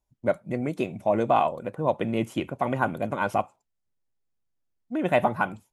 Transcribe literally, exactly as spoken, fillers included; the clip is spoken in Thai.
แบบยังไม่เก่งพอหรือเปล่าแต่เพื่อนบอกเป็น native ก็ฟังไม่ทันเหมือนกันต้องอ่านซับไม่มีใครฟังทัน